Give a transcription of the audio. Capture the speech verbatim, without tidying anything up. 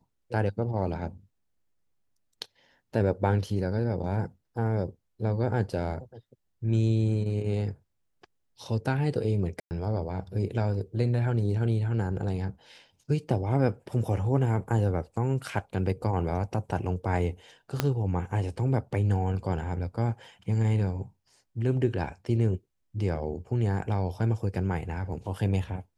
ตาเดียวก็พอแล้วครับแต่แบบบางทีเราก็แบบว่าอ่าแบบเราก็อาจจะมีโควต้าให้ตัวเองเหมือนกันว่าแบบว่าเอ้ยเราเล่นได้เท่านี้เท่านี้เท่านั้นอะไรเงี้ยครับเฮ้ยแต่ว่าแบบผมขอโทษนะครับอาจจะแบบต้องขัดกันไปก่อนแบบว่าตัดตัดลงไปก็คือผมอะอาจจะต้องแบบไปนอนก่อนนะครับแล้วก็ยังไงเดี๋ยวเริ่มดึกละตีหนึ่งเดี๋ยวพรุ่งนี้เราค่อยมาคุยกันใหม่นะครับผมโอเคไหมครับ